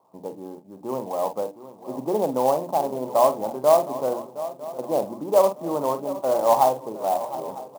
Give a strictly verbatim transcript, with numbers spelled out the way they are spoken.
that you're, you're doing well, but is it getting annoying kind of being called the underdog? Because, again, you beat L S U and Oregon, uh, Ohio State last year.